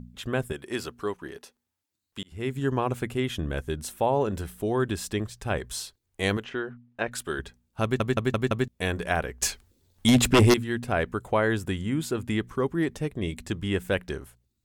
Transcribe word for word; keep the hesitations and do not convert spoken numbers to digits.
Each method is appropriate. Behavior modification methods fall into four distinct types: amateur, expert, habit, habit, habit, and addict. Each behavior type requires the use of the appropriate technique to be effective.